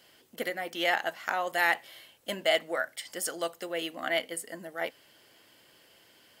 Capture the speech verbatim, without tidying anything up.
get an idea of how that embed worked. Does it look the way you want it? Is it in the right